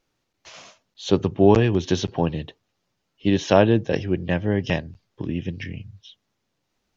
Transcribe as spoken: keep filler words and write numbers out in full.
So the boy was disappointed; he decided that he would never again believe in dreams.